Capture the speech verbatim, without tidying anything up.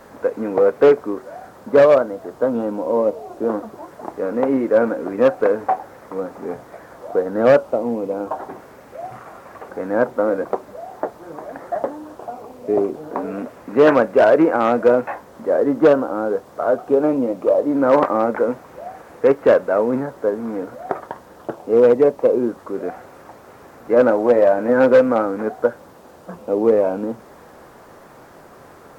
tại nhưng mà tới cứ do này thì tăng ngày một chứ giờ này đó là ủy nhất tới mà phải nếu tao rồi đó cái nếu tao rồi thì giờ mà chạy đi à cơ chạy đi chơi mà à cơ ta kia nó nhiều chạy đi nấu à cơ cái chả đâu nhá tới nhiều vậy cho tự cứ được giờ là về à nên cái nào nữa ta về à nên